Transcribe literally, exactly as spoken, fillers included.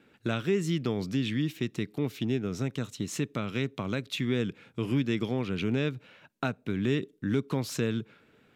La résidence des Juifs était confinée dans un quartier séparé par l'actuelle rue des Granges à Genève, appelé le Cancel.